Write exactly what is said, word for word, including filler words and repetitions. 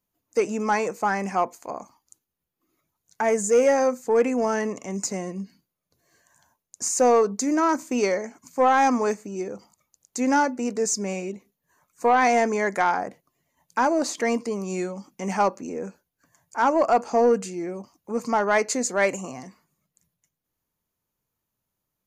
that you might find helpful. Isaiah forty-one and ten. So do not fear, for I am with you. Do not be dismayed, for I am your God. I will strengthen you and help you. I will uphold you with my righteous right hand.